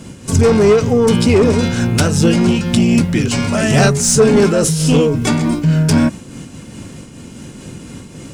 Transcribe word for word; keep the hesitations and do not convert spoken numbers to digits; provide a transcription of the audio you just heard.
Ственные утки на зоне кипиш, боятся недосуг.